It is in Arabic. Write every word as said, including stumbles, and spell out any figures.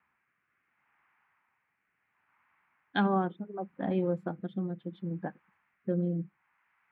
آه، عشان ما ت أيوه صح، عشان ما تشوفش من تحت، تمام.